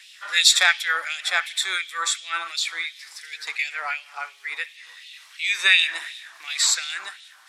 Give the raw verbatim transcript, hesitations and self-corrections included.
This chapter, uh, chapter two and verse one, let's read through it together. I, I will read it. You then, my son,